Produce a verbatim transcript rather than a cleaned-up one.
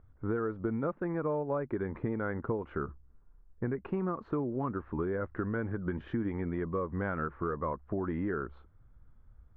There has been nothing at all like it in canine culture, and it came out so wonderfully after men had been shooting in the above manner for about forty years.